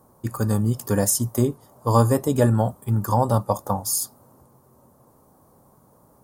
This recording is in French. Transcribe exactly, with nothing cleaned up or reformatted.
économique de la cité revêt également une grande importance.